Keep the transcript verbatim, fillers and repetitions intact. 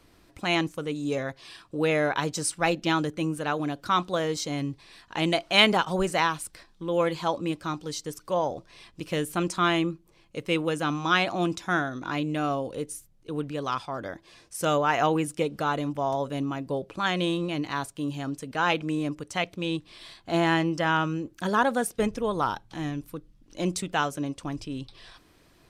plan for the year where I just write down the things that I want to accomplish. And in the end, I always ask, Lord, help me accomplish this goal. Because sometimes if it was on my own term, I know it's it would be a lot harder. So I always get God involved in my goal planning and asking him to guide me and protect me. And um, a lot of us been through a lot and for, in two thousand twenty.